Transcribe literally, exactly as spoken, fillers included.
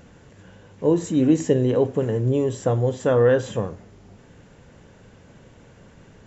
Ocie recently opened a new Samosa restaurant